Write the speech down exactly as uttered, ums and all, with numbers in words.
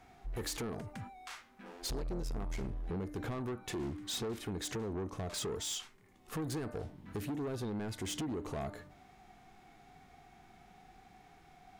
External. Selecting this option will make the Convert two slave to an external word clock source. For example, if utilizing a Master Studio clock,